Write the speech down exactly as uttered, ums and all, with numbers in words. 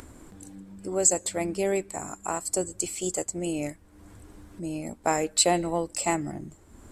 He was at Rangirippa after the defeat at Mere (Mere) by General Cameron.